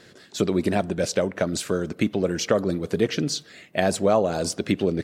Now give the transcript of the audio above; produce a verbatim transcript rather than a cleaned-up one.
so that we can have the best outcomes for the people that are struggling with addictions, as well as the people in the